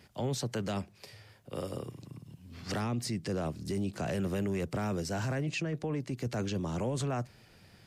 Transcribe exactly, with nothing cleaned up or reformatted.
A on sa teda v rámci teda denníka N venuje práve zahraničnej politike, takže má rozhľad.